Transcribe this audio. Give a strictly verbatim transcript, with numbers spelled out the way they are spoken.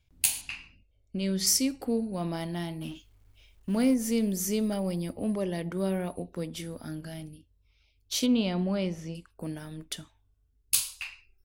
Ni usiku wa manane. Mwezi mzima wenye umbo la duara upo juu angani. Chini ya mwezi kuna mto.